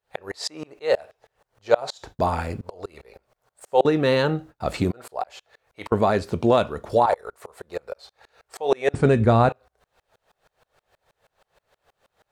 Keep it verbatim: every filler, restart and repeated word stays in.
and receive it just by believing. Fully man of human flesh, he provides the blood required for forgiveness. Fully infinite God,